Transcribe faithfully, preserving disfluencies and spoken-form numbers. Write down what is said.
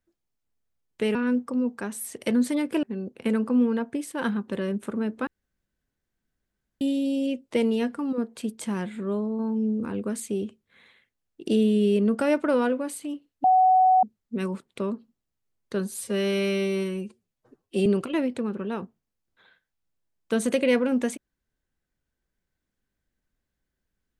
pero eran como casi, era un señor que eran como una pizza, ajá, pero en forma de pan. Y tenía como chicharrón, algo así. Y nunca había probado algo así. Me gustó. Entonces, y nunca lo he visto en otro lado. Entonces te quería preguntar si